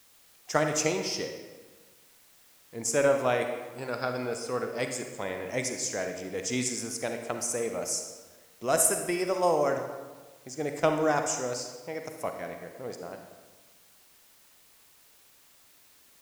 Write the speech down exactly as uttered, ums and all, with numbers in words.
trying to change shit. Instead of like, you know, having this sort of exit plan, an exit strategy that Jesus is going to come save us. Blessed be the Lord. He's going to come rapture us. Hey, get the fuck out of here. No, he's not.